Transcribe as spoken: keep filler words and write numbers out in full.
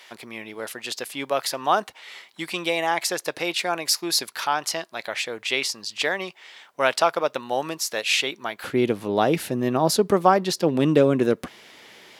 community, where for just a few bucks a month, you can gain access to Patreon exclusive content like our show Jason's Journey, where I talk about the moments that shape my creative life, and then also provide just a window into the